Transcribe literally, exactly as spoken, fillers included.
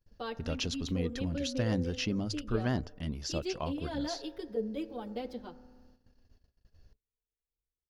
The Duchess was made to understand that she must prevent any such awkwardness.